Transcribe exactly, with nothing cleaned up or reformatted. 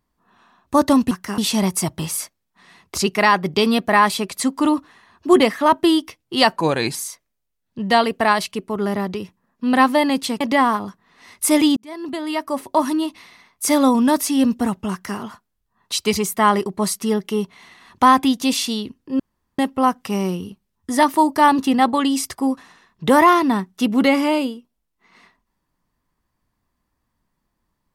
Potom píše recepis. Třikrát denně prášek cukru, bude chlapík jako rys. Dali prášky podle rady. Mraveneček dál. Celý den byl jako v ohni, celou noc jim proplakal. Čtyři stáli u postýlky, pátý těší, neplakej, zafoukám ti na bolístku, do rána ti bude hej.